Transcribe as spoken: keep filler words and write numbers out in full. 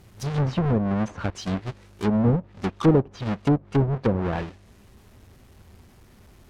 divisions administratives et non des collectivités territoriales.